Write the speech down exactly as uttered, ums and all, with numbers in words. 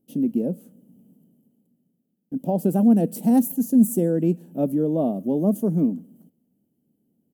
to give. And Paul says, I want to test the sincerity of your love. Well, love for whom?